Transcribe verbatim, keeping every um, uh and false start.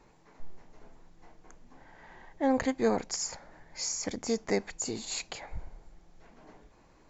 энгри бердс сердитые птички